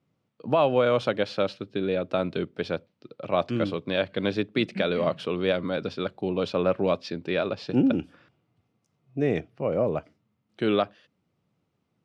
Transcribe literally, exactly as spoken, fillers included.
vauvojen osakesäästötili ja tämän tyyppiset ratkaisut, mm. niin ehkä ne sitten pitkällä juoksulla vie meitä sille kuuluisalle Ruotsin tielle sitten. Mm. Niin, voi olla. Kyllä.